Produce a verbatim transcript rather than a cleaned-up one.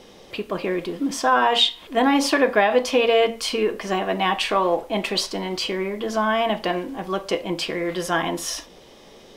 people here who do massage. Then I sort of gravitated to, because I have a natural interest in interior design. I've done, I've looked at interior designs